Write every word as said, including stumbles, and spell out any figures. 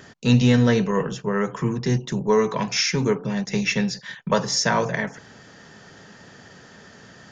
Indian laborers were recruited to work on sugar plantations by the South African.